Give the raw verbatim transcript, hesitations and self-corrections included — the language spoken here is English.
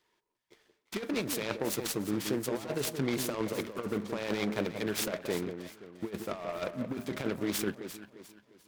Do you have any examples of solutions? A lot of this to me sounds like urban planning kind of intersecting with, uh, with the kind of research